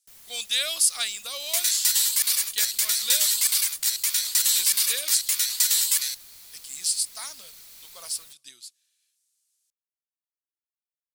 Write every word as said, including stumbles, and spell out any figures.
com Deus ainda hoje. O que é que nós lemos nesse texto? É que isso está no, no coração de Deus.